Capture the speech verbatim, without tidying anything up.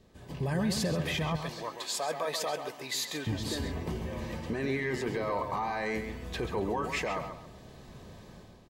Larry set up shop and worked side by side with these students. Many years ago, I took a workshop